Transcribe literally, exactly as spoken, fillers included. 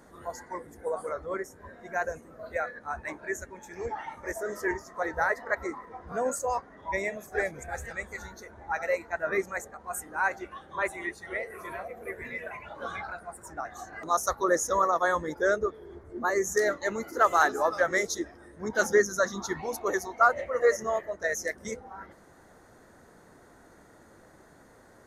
do nosso corpo de colaboradores que garantem que a, a, a empresa continue prestando serviço de qualidade para que não só ganhemos prêmios, mas também que a gente agregue cada vez mais capacidade, mais investimento, gerando emprego e renda também para as nossas cidades. A nossa coleção ela vai aumentando, mas é, é muito trabalho. Obviamente, muitas vezes a gente busca o resultado e por vezes não acontece. Aqui